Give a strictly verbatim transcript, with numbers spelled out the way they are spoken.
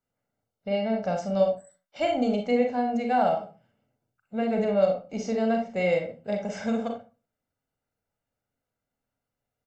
で、なんかその、変に似てる感じが、なんかでも一緒じゃなくて、なんかその、